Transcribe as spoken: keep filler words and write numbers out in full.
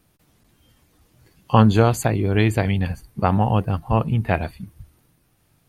آنجا سیارهی زمین است و ما آدمها این طرفیم.